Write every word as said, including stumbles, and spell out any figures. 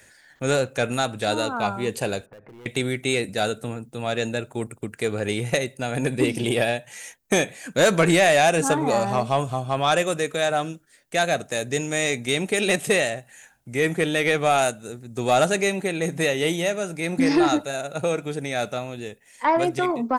मतलब करना ज्यादा काफी हाँ। अच्छा लगता है, क्रिएटिविटी ज्यादा तुम तुम्हारे अंदर कूट कूट के भरी है, इतना मैंने देख लिया है। वह बढ़िया है यार हाँ सब। हम यार। हम हम- हमारे को देखो यार, हम क्या करते हैं, दिन में गेम खेल लेते हैं, गेम खेलने के बाद दोबारा से गेम खेल लेते हैं, यही है बस, गेम खेलना आता है और कुछ नहीं आता मुझे। बस अरे तो जी।